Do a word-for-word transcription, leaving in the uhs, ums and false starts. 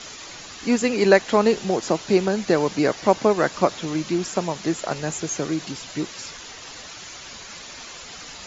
Using electronic modes of payment, there will be a proper record to reduce some of these unnecessary disputes.